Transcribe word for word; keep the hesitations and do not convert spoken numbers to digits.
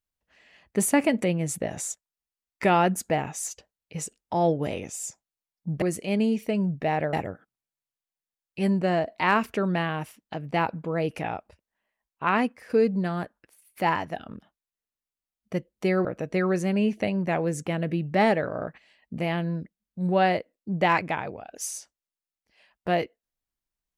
The second thing is this: God's best is always. Was anything better? better. In the aftermath of that breakup, I could not fathom that there, that there was anything that was going to be better than what that guy was. But